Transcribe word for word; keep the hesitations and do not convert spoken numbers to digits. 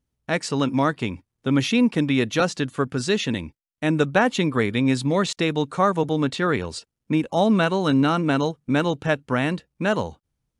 Excellent marking. The machine can be adjusted for positioning, and the batch engraving is more stable carvable materials. Meet all metal and non-metal, metal pet brand, metal.